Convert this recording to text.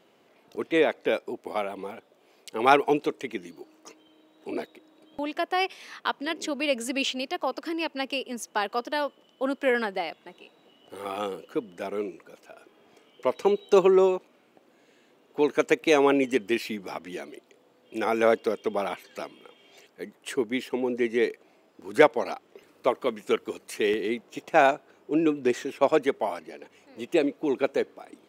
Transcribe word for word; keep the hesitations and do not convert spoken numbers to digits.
ওটাই একটা উপহার আমার আমার অন্তর থেকে দিব ওনাকে। কলকাতায় আপনার ছবির এক্সিবিশন, এটা কতখানি আপনাকে ইন্সপায়ার, কতটা অনুপ্রেরণা দেয় আপনাকে? হ্যাঁ, খুব দারুণ কথা। প্রথম তো হলো কলকাতাকে আমার নিজের দেশই ভাবি আমি, নাহলে হয়তো এতবার আসতাম না। ছবি সম্বন্ধে যে বোঝাপড়া, তর্ক বিতর্ক হচ্ছে, এই যেটা অন্য দেশে সহজে পাওয়া যায় না, যেটা আমি কলকাতায় পাই।